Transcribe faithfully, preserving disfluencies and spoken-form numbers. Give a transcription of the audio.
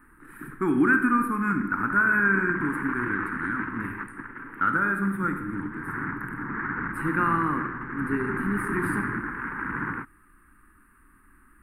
올해 들어서는 나달도 상대를 했잖아요. 네. 나달 선수와의 경기는 어땠어요? 제가 이제 테니스를 시작